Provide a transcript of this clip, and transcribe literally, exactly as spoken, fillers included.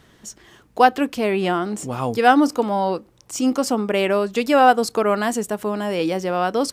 cuatro carry-ons. Wow. Llevábamos como cinco sombreros. Yo llevaba dos coronas, esta fue una de ellas. Llevaba dos